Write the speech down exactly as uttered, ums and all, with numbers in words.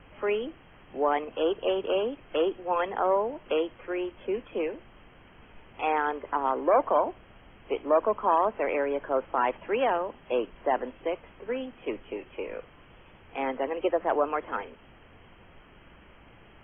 free, one eight eight eight, eight one zero, eight three two two. And uh, local, local calls are area code five three zero, eight seven six, three two two two. And I'm going to give us that one more time.